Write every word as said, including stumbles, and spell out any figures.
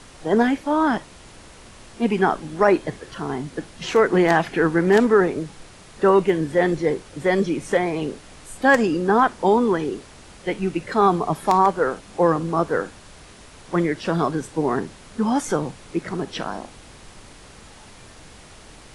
Then I thought, maybe not right at the time, but shortly after, remembering Dogen Zenji, Zenji saying, study not only that you become a father or a mother when your child is born, you also become a child.